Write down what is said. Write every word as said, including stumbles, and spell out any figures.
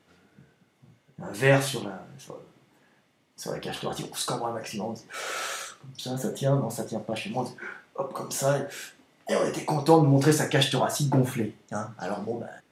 un verre sur la, sur, sur la cage thoracique, on se cambre un maximum, on dit, comme ça, ça tient, non ça tient pas chez moi, on dit, hop comme ça, et, et on était content de montrer sa cage thoracique gonflée. Hein. Alors bon, bah,